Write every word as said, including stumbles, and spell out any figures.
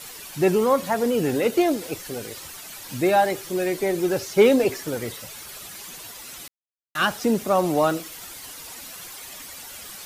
They do not have any relative acceleration. They are accelerated with the same acceleration as seen from one